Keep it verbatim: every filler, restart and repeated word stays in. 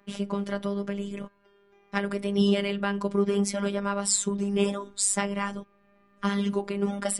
dije contra todo peligro. A lo que tenía en el banco Prudencio lo llamaba su dinero sagrado, algo que nunca se